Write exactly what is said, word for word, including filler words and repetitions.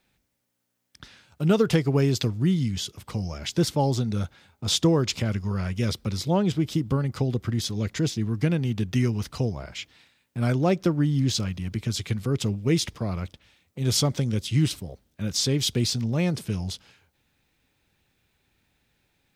Another takeaway is the reuse of coal ash. This falls into a storage category, I guess, but as long as we keep burning coal to produce electricity, we're going to need to deal with coal ash. And I like the reuse idea because it converts a waste product into something that's useful, and it saves space in landfills.